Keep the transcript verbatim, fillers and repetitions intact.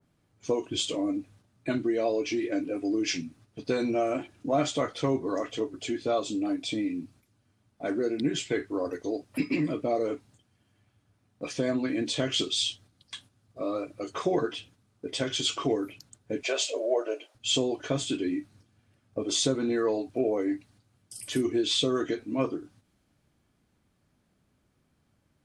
focused on embryology and evolution. But then uh, last October, October two thousand nineteen, I read a newspaper article about a, a family in Texas. Uh, a court, the Texas court, had just awarded sole custody of a seven-year-old boy to his surrogate mother.